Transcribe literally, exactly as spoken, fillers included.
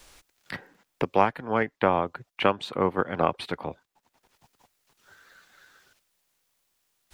The black and white dog jumps over an obstacle.